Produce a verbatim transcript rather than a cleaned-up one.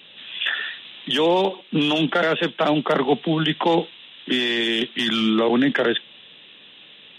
Yo nunca he aceptado un cargo público eh, y la única vez